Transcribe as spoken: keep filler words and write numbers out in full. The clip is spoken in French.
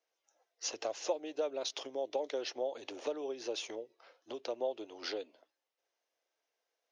C'est un formidable instrument d'engagement et de valorisation, notamment de nos jeunes.